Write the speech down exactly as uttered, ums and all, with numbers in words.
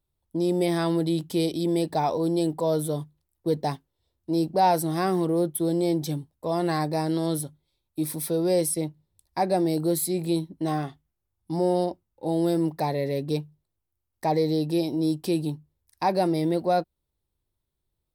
n'ime ha nwere ike ime ka onye nke ọzọ kweta. N'ikpeazụ ha hụrụ otu onye njem ka ọ na-aga n'ụzọ, ifufe wee sị, aga m egosi gị na mụ onwe m karịrị gị karịrị gị n'ike gị, aga m emekwa